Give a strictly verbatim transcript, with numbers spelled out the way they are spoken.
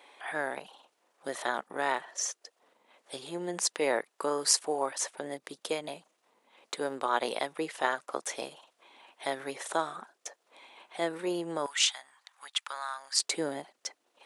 hurry, without rest. The human spirit goes forth from the beginning to embody every faculty, every thought, every emotion which belongs to it.